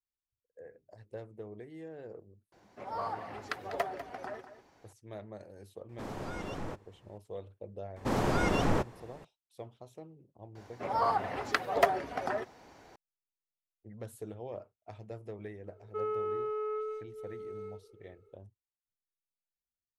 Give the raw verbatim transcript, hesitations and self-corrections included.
أهداف دولية. لا مش عارف. بس ما, ما السؤال ما ينفعش يتلخبط عشان هو سؤال خداع يعني. محمد صلاح، حسام حسن، عمرو زكي، إبراهيم. بس اللي هو أهداف دولية، لا أهداف دولية في الفريق المصري يعني، فاهم؟